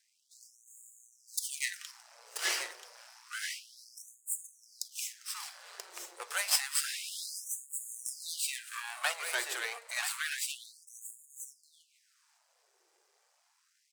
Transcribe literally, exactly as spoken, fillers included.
Abrasive manufacturing is really